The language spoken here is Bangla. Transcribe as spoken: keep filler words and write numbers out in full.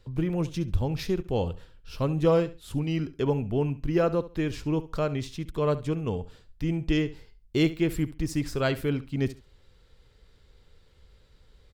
বাবরি মসজিদ ধ্বংসের পর সঞ্জয়, সুনীল এবং বোন প্রিয়া দত্তের সুরক্ষা নিশ্চিত করার জন্য তিনটে এ কে ফিফটি সিক্স রাইফেল কিনেছে।